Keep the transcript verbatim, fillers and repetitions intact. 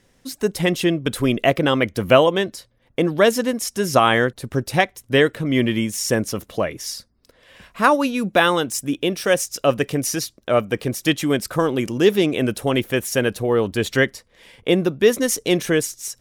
the tension between economic development and residents' desire to protect their community's sense of place. How will you balance the interests of the consist- of the constituents currently living in the twenty-fifth Senatorial District and the business interests